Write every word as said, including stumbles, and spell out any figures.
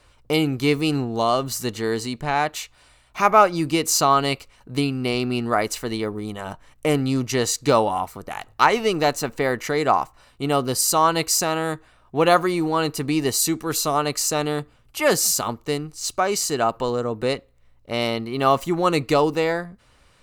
and giving Loves the jersey patch, how about you get Sonic the naming rights for the arena and you just go off with that? I think that's a fair trade-off. You know, the Sonic Center, whatever you want it to be, the Supersonic Center, just something. Spice it up a little bit. And, you know, if you want to go there,